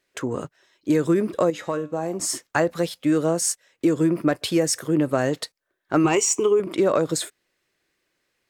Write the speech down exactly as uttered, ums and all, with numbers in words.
Tour. Ihr rühmt euch Holbeins, Albrecht Dürers, ihr rühmt Matthias Grünewald. Am meisten rühmt ihr eures